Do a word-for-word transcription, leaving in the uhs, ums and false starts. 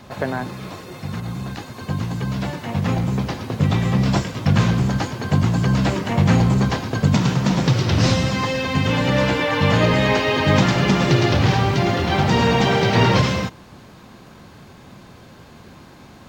Fena.